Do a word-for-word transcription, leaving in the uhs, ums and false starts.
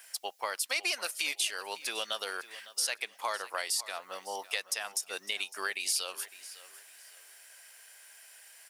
parts. Maybe in the future we'll do another second part of Rice Gum, and we'll get down to the nitty-gritties of